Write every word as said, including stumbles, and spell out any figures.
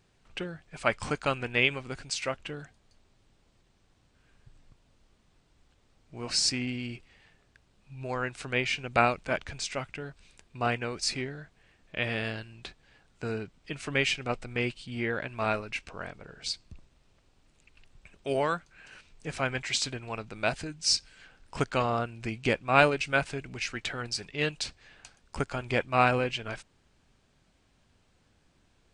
If I click on the name of the constructor, we'll see more information about that constructor, my notes here, and the information about the make, year, and mileage parameters. Or, if I'm interested in one of the methods, click on the get mileage method, which returns an int. Click on get mileage, and I've